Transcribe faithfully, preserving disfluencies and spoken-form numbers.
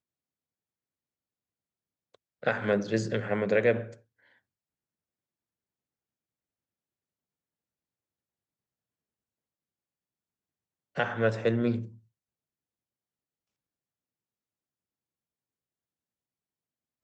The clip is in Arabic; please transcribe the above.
أحمد رزق محمد رجب. أحمد حلمي.